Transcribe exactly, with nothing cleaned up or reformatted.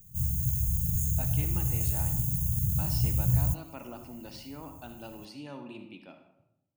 Aquell mateix any va ser becada per la Fundació Andalusia Olímpica.